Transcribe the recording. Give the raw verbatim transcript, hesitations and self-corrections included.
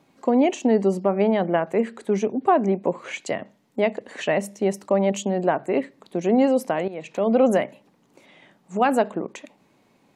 Konieczny do zbawienia dla tych, którzy upadli po chrzcie, jak chrzest jest konieczny dla tych, którzy nie zostali jeszcze odrodzeni. Władza kluczy.